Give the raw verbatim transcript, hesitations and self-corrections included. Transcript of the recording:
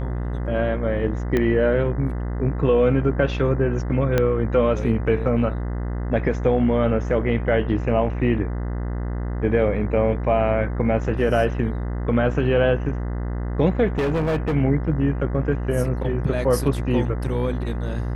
É, mas eles queriam um, um clone do cachorro deles que morreu. Então, assim, pensando Doideira. na, na questão humana, se alguém perde, sei lá, um filho, entendeu? Então, pá, começa a gerar esse. Começa a gerar esses. Com certeza vai ter muito disso Esse acontecendo, se isso for complexo de possível. controle, né?